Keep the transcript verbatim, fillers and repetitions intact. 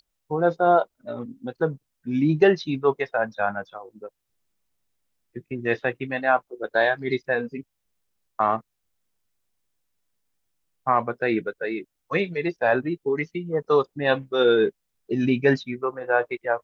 थोड़ा सा अ, मतलब लीगल चीजों के साथ जाना चाहूंगा, क्योंकि जैसा कि मैंने आपको बताया मेरी सैलरी। हाँ। हाँ बताइए बताइए। वही मेरी सैलरी थोड़ी सी है, तो उसमें अब इलीगल चीजों में जाके क्या